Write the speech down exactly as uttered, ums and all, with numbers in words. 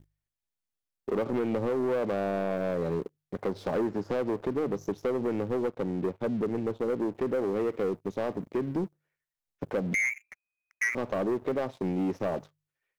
ورغم ان هو ما يعني ما كانش عايز يساعده وكده، بس بسبب ان هو كان بيحب منة شلبي وكده، وهي كانت مساعدة جده، فكان ضغط عليه كده عشان يساعده.